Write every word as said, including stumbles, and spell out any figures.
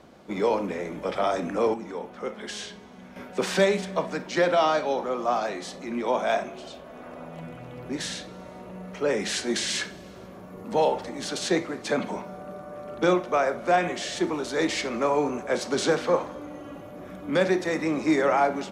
Your name, but I know your purpose. The fate of the Jedi Order lies in your hands. This place, this vault, is a sacred temple, built by a vanished civilization known as the Zeffo. Meditating here, I was